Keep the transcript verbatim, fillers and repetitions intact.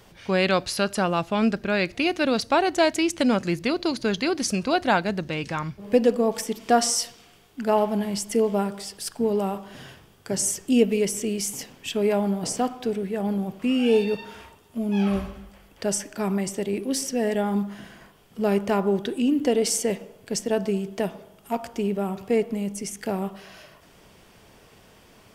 ko Eiropas sociālā fonda projekta ietvaros paredzēts īstenot līdz divi tūkstoši divdesmit otrā gada beigām. Pedagogs ir tas galvenais cilvēks skolā, kas ieviesīs šo jauno saturu, jauno pieeju, un tas, kā mēs arī uzsvērām, lai tā būtu interese, kas radīta aktīvā, pētnieciskā,